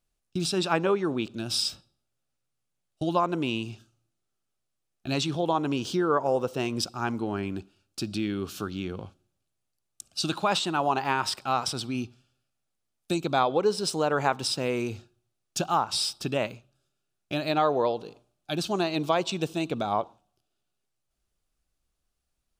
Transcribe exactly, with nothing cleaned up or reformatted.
He says, I know your weakness. Hold on to me. And as you hold on to me, here are all the things I'm going to do for you. So the question I want to ask us as we think about what does this letter have to say to us today in, in our world, I just want to invite you to think about